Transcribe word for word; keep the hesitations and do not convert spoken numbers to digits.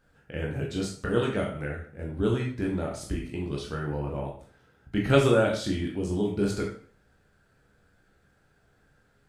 and had just barely gotten there and really did not speak English very well at all. Because of that, she was a little distant